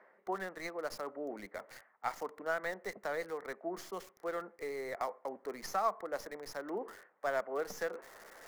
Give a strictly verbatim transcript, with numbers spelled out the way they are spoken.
pone en riesgo la salud pública. Afortunadamente, esta vez los recursos fueron eh, autorizados por la Seremi de Salud para poder ser